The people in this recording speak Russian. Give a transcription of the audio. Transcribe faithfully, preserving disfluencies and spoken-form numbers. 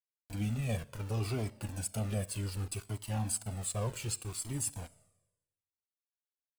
Гвинея продолжает предоставлять Южно-Тихоокеанскому сообществу средства,